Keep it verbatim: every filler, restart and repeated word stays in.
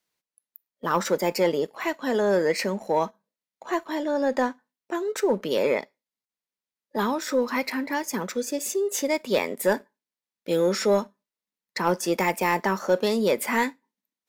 老鼠在这里快快乐乐的生活，快快乐乐的帮助别人。老鼠还常常想出些新奇的点子，比如说召集大家到河边野餐，